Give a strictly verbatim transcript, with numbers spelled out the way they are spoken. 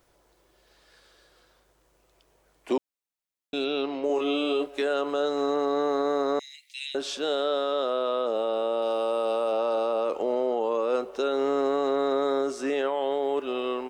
الملك من تشاء وتنزع الملك